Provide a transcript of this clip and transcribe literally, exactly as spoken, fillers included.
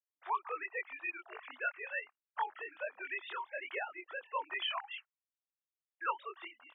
Point com est accusé de conflit d'intérêts en pleine vague de méfiance à l'égard des plateformes d'échange. L'entreprise